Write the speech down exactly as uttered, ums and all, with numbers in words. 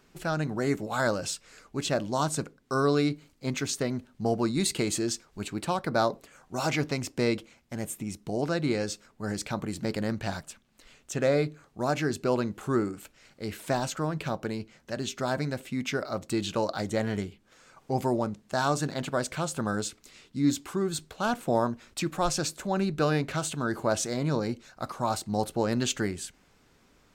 founding Rave Wireless, which had lots of early, interesting mobile use cases, which we talk about, Roger thinks big, and it's these bold ideas where his companies make an impact. Today, Roger is building Prove, a fast-growing company that is driving the future of digital identity. Over one thousand enterprise customers use Prove's platform to process twenty billion customer requests annually across multiple industries.